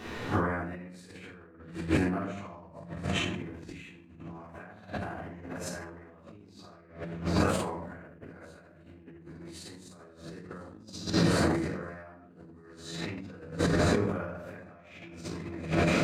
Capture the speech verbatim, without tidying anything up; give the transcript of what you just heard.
around there, et cetera. And most child should be in a position like that, and that's our reality. So, so that's why we're because uh, we sense those elements, so we get around and we're keen to build a foundation that's looking at